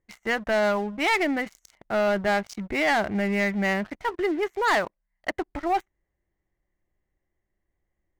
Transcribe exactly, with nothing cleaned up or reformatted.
То есть это уверенность, э, да, в себе, наверное. Хотя, блин, не знаю. Это просто